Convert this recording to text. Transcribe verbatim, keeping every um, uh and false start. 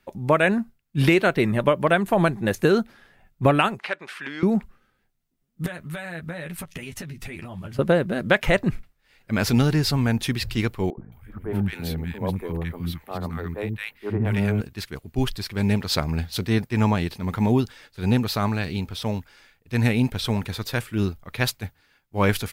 hvordan letter den her? Hvordan får man den afsted? Hvor langt kan den flyve? Hvad, hvad, hvad er det for data, vi taler om? Altså, hvad, hvad, hvad kan den? Jamen, altså noget af det, som man typisk kigger på i forbindelse med opgaver, som vi snakker om i dag, det er det her med, det skal være robust, det skal være nemt at samle. Så det, det er nummer et. Når man kommer ud, så det er nemt at samle af en person. Den her ene person kan så tage flyet og kaste det, hvorefter